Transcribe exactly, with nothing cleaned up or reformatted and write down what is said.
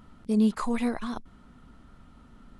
Then he caught her up.